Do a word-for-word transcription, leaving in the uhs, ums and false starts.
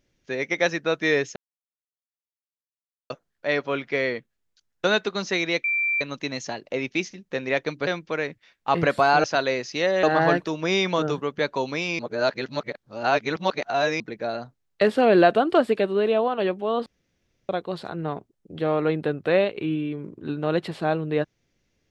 Se ve que casi todo tiene sal. Eh, porque, ¿dónde tú conseguirías que no tiene sal? Es difícil, tendría que empezar siempre a preparar sales de cielo, mejor tú mismo, tu Exacto. propia comida, como que da aquí el moque, da aquí el moque, ah, es complicada. Eso es verdad, tanto así que tú dirías, bueno, yo puedo hacer otra cosa. No, yo lo intenté y no le eché sal un día.